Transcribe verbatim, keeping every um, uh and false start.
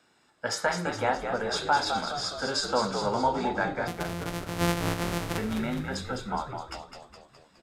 Està indicat per espasmes, trastorns de la mobilitat, tenyiment espasmòdic.